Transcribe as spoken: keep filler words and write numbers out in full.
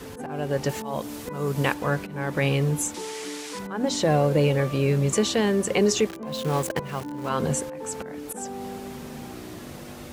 It's out of the default mode network in our brains. On the show, they interview musicians, industry professionals, and health and wellness experts.